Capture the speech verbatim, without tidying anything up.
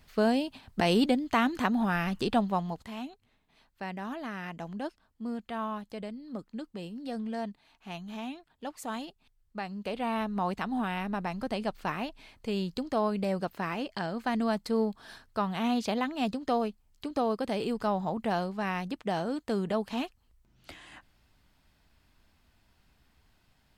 với bảy đến tám thảm họa chỉ trong vòng một tháng. Và đó là động đất, mưa tro cho đến mực nước biển dâng lên, hạn hán, lốc xoáy. Bạn kể ra mọi thảm họa mà bạn có thể gặp phải thì chúng tôi đều gặp phải ở Vanuatu. Còn ai sẽ lắng nghe chúng tôi? Chúng tôi có thể yêu cầu hỗ trợ và giúp đỡ từ đâu khác?